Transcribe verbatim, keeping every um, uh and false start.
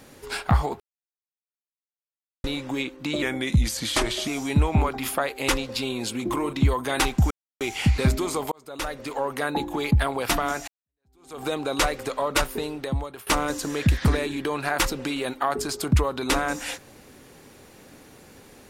I hope D N A is sheshe. We no modify any genes, we grow the organic way. There's those of us that like the organic way and we're fine. There's those of them that like the other thing, they're modifying to make it clear you don't have to be an artist to draw the line.